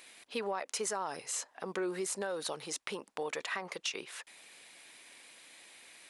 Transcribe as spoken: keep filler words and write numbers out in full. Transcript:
He wiped his eyes and blew his nose on his pink-bordered handkerchief.